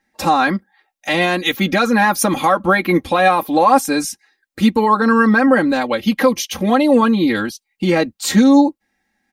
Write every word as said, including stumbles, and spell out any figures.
time. And if he doesn't have some heartbreaking playoff losses, people are going to remember him that way. He coached twenty-one years. He had two